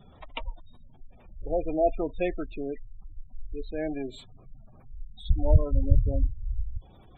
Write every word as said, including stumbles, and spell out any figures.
It has a natural taper to it. This end is smaller than this end.